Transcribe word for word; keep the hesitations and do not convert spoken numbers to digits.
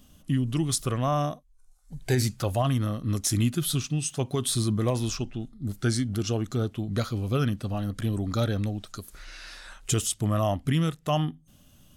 И от друга страна, тези тавани на, на цените, всъщност това, което се забелязва, защото в тези държави, където бяха въведени тавани, например Унгария е много такъв, често споменавам пример, там